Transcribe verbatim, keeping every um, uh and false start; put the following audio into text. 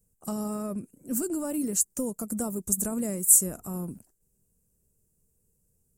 Вы говорили, что когда вы поздравляете